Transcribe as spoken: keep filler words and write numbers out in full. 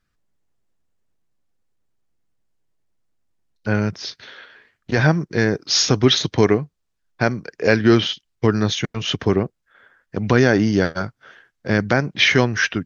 Evet. Ya hem e, sabır sporu hem el göz koordinasyon sporu. Ya bayağı iyi ya. E, ben şey olmuştu.